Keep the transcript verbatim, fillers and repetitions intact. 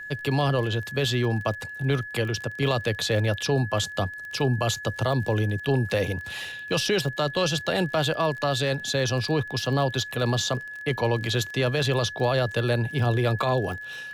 Kaikki mahdolliset vesijumpat nyrkkeilystä pilatekseen ja zumbasta, zumbasta trampoliinitunteihin. Jos syystä tai toisesta en pääse altaaseen, seison suihkussa nautiskelemassa ekologisesti ja vesilaskua ajatellen ihan liian kauan.